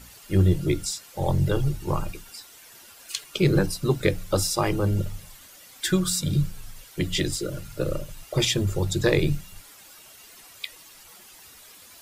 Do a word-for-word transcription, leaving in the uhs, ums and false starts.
unit width on the right. Okay, let's look at assignment two C, which is uh, the question for today.